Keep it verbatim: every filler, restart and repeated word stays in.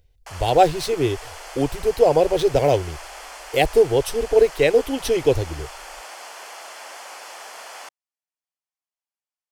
বাবা হিসেবে অতীতে তো আমার পাশে দাঁড়াওনি, এত বছর পরে কেন তুলছো এই কথাগুলো?